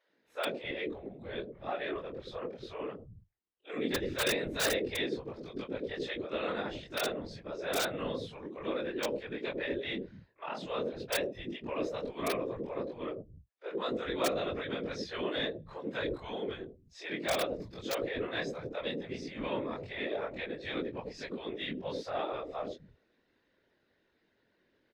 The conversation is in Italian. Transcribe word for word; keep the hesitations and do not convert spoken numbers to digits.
Sa che comunque variano da persona a persona. L'unica differenza è che, soprattutto per chi è cieco dalla nascita, non si baseranno sul colore degli occhi e dei capelli, ma su altri aspetti, tipo la statura o la corporatura. Per quanto riguarda la prima impressione, conta il come. Si ricava da tutto ciò che non è strettamente visivo, ma che anche nel giro di pochi secondi possa farci